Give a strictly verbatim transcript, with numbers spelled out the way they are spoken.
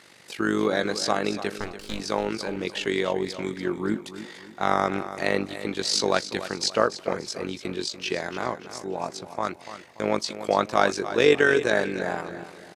through and assigning different key zones, and make sure you always move your root. Um, and you can just select different start points and you can just jam out. It's lots of fun. And once you quantize it later, then um,